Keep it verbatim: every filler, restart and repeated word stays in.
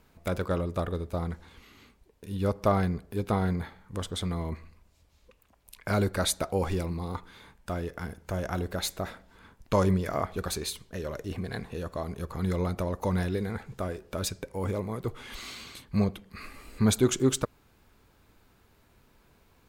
tai tekoälyllä tarkoitetaan jotain, jotain, voisiko sanoa, älykästä ohjelmaa tai, tai älykästä toimijaa, joka siis ei ole ihminen ja joka on, joka on jollain tavalla koneellinen tai, tai sitten ohjelmoitu. Mutta mielestäni yksi, yksi